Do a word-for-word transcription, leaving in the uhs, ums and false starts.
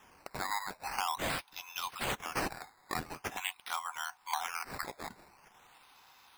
from at the house in Nova Scotia by Lieutenant Governor Myron Preble.